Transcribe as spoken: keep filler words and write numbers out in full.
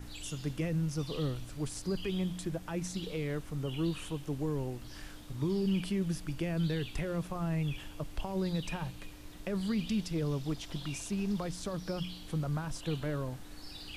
of the gens of Earth were slipping into the icy air from the roof of the world. The moon cubes began their terrifying, appalling attack, every detail of which could be seen by Sarka from the Master Barrel.